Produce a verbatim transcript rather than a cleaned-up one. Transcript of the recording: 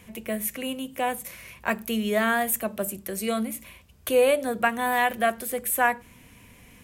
prácticas clínicas, actividades, capacitaciones que nos van a dar datos exactos